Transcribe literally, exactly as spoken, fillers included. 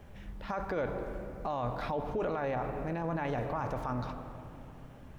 ถ้าเกิด เอ่อ เขาพูดอะไรอ่ะไม่แน่ว่านายใหญ่ก็อาจจะฟัง